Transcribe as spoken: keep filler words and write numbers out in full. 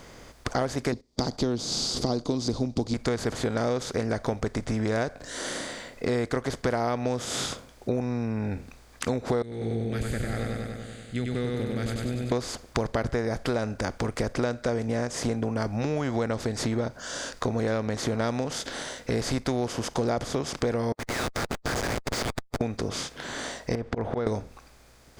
ahora sí que el Packers Falcons dejó un poquito decepcionados en la competitividad. Eh, creo que esperábamos un, un juego más cerrado y un juego con más puntos por parte de Atlanta, porque Atlanta venía siendo una muy buena ofensiva, como ya lo mencionamos. Eh, sí tuvo sus colapsos, pero puntos eh, por juego.